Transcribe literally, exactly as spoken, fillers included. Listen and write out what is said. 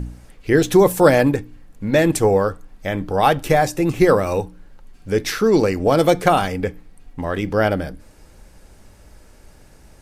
Here's to a friend, mentor, and broadcasting hero, the truly one-of-a-kind Marty Brennaman.